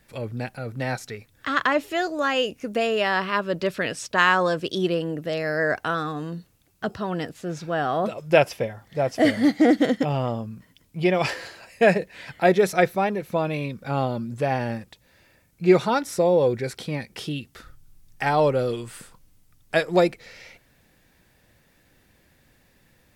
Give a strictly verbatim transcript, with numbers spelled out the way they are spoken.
of na- of nasty. I, I feel like they uh, have a different style of eating their um, opponents as well. That's fair. That's fair. um, you know, I just I find it funny um, that you know Han Solo just can't keep out of uh, like.